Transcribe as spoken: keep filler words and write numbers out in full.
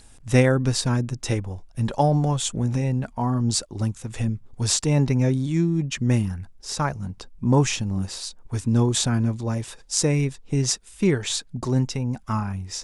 There beside the table, and almost within arm's length of him, was standing a huge man, silent, motionless, with no sign of life save his fierce, glinting eyes.